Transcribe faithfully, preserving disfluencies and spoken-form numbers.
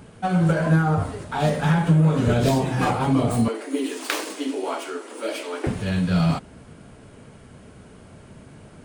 But now, I, I have to warn you, I don't have, I'm a, I'm a comedian, so I'm a people watcher professionally. And, uh,